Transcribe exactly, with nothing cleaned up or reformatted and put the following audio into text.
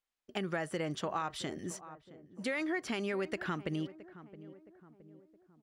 and residential options. During her tenure with the company,